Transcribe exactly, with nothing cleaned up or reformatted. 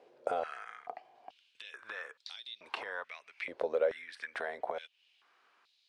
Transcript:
uh, that, that I didn't care about the people that I used and drank with.